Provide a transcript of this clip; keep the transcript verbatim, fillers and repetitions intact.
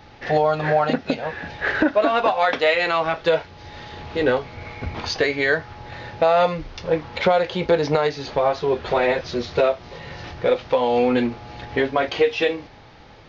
floor in the morning, you know. But I'll have a hard day and I'll have to, you know, stay here. Um, I try to keep it as nice as possible with plants and stuff. Got a phone, and here's my kitchen.